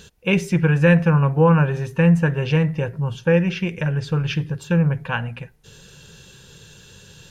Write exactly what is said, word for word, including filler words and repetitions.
Essi presentano una buona resistenza agli agenti atmosferici e alle sollecitazioni meccaniche.